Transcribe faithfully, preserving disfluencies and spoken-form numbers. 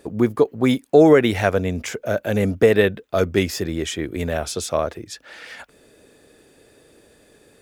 We've got we already have an int- uh, an embedded obesity issue in our societies.